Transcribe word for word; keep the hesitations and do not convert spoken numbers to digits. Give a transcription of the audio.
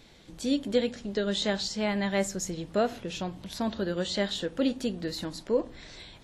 Directrice de recherche C N R S au CEVIPOF, le Centre de recherche politique de Sciences Po,